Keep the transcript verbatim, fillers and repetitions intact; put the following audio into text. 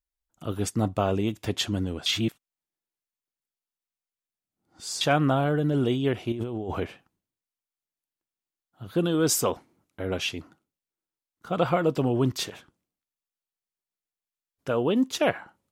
agus na bailíag titse nua síomh. Sean náir in na lí ar thaobh mhóthir. A ghinú isol ar sin. Cad a tharla do mo winter. Da winter?